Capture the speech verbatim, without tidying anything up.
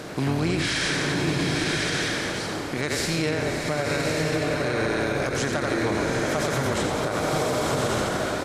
Luís Garcia para uh, apresentar a tribuna. Faça favor, senhor.